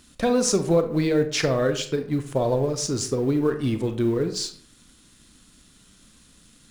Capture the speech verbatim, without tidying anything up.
Tell us of what we are charged, that you follow us as though we were evildoers.